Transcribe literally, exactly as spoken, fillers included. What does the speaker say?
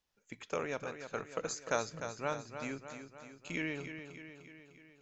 Victoria met her first cousin, Grand Duke Kirill.